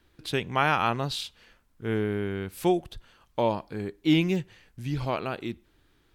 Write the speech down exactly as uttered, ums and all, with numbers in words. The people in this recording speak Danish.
ting. Mig og Anders øh, Vogt og øh, Inge, vi holder et